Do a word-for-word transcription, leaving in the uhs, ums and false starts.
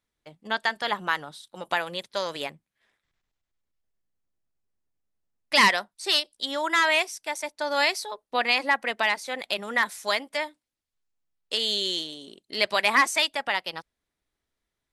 no tanto las manos, como para unir todo bien. Claro, sí, y una vez que haces todo eso, pones la preparación en una fuente y le pones aceite para que no